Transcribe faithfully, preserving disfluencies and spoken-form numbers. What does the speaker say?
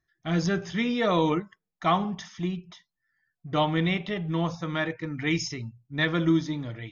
As a three-year-old, Count Fleet dominated North American racing, never losing a race.